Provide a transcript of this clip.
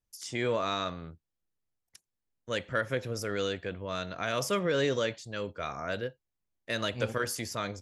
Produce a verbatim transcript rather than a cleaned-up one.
to um like Perfect was a really good one. I also really liked No God, and like the mm. first two songs